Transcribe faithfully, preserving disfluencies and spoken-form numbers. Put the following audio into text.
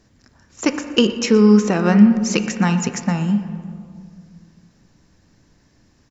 six eight two seven six nine six nine.